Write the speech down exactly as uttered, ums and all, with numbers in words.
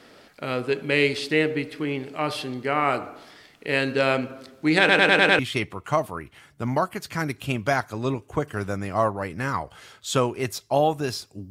uh, that may stand between us and God. And um, we had a V-shaped recovery. The markets kind of came back a little quicker than they are right now. So it's all this